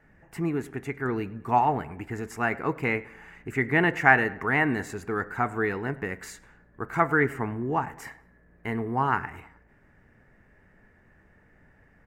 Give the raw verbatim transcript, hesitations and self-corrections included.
to me was particularly galling, because it's like, okay, if you're going to try to brand this as the Recovery Olympics, recovery from what and why?